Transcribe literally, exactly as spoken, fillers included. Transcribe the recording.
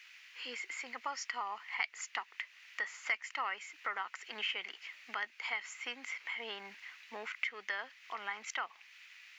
His Singapore store had stocked the sex toys products initially, but have since been moved to the online store.